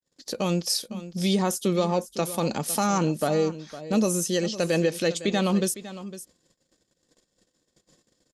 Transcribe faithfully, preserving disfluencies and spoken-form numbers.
Und, und wie hast du überhaupt hast du davon überhaupt erfahren? Davon weil, erfahren? Weil ne, das ist sicherlich, ja, das da werden wir vielleicht später noch ein bisschen